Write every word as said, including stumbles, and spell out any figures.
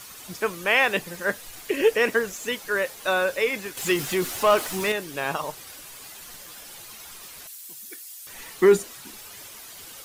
demand in her, in her secret uh, agency to fuck men now. Where's